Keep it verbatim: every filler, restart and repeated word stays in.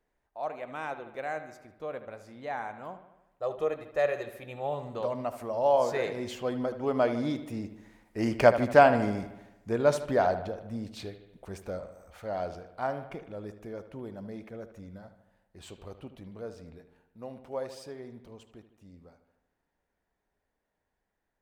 Jorge Amado, il grande scrittore brasiliano, l'autore di Terra del Finimondo, Donna Flor, sì. e i suoi due mariti e i capitani della spiaggia, dice questa frase: anche la letteratura in America Latina e soprattutto in Brasile non può essere introspettiva.